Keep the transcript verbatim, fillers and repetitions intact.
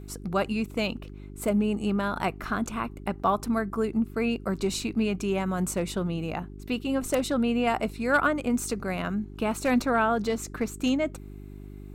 what you think. Send me an email at contact at Baltimore Gluten Free or just shoot me a D M on social media. Speaking of social media, if you're on Instagram, gastroenterologist Christina